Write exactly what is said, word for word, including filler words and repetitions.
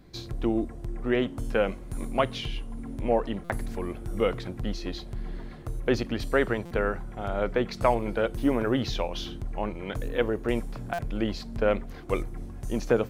To create uh, much more impactful works and pieces, basically spray printer uh, takes down the human resource on every print at least, uh, well, instead of